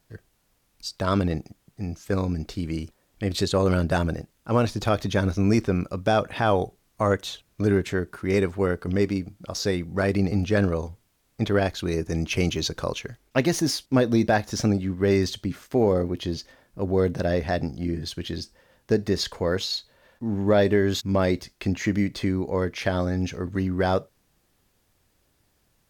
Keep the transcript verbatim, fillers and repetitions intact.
It's dominant in film and T V. Maybe it's just all around dominant. I wanted to talk to Jonathan Lethem about how art, literature, creative work, or maybe I'll say writing in general, interacts with and changes a culture. I guess this might lead back to something you raised before, which is a word that I hadn't used, which is the discourse. Writers might contribute to or challenge or reroute